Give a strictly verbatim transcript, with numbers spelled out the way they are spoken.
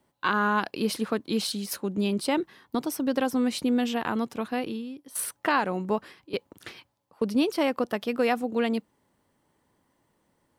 A jeśli, cho- jeśli schudnięciem, no to sobie od razu myślimy, że ano trochę i z karą, bo je- chudnięcia jako takiego ja w ogóle nie